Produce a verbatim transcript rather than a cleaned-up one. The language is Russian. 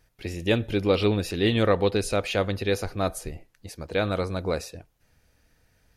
Президент предложил населению работать сообща в интересах нации, несмотря на разногласия.